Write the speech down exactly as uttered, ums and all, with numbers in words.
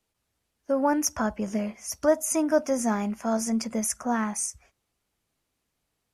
The once popular split-single design falls into this class.